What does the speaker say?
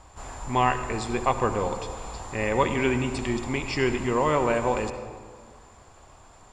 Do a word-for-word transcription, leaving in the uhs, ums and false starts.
mark is the upper dot. Uh, what you really need to do is to make sure that your oil level is